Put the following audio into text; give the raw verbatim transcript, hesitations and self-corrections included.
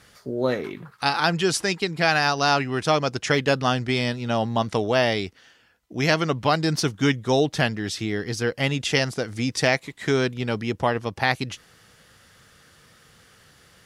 played. I, I'm just thinking kind of out loud. You were talking about the trade deadline being, you know, a month away. We have an abundance of good goaltenders here. Is there any chance that Vitek could, you know, be a part of a package?